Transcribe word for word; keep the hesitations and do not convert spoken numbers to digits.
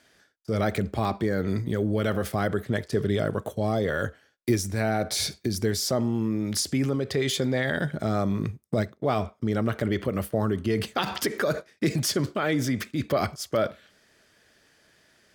so that I can pop in, you know, whatever fiber connectivity I require. Is that, is there some speed limitation there? Um, like, well, I mean, I'm not going to be putting a four hundred gig optical into my Z P box, but